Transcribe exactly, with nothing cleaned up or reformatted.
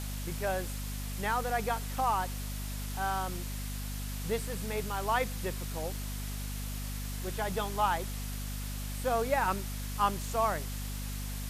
because now that I got caught, um, this has made my life difficult, which I don't like. So yeah, I'm I'm sorry.